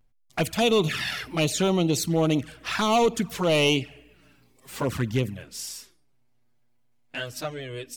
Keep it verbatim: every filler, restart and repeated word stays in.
I've titled my sermon this morning, How to Pray for Forgiveness. And some of you